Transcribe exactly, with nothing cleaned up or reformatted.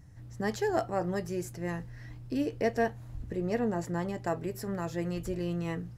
Сначала в одно действие, и это примеры на знание таблицы умножения и деления.